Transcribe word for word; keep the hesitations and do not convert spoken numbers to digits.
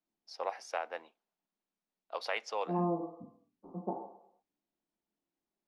صلاح السعدني او سعيد صالح. اه.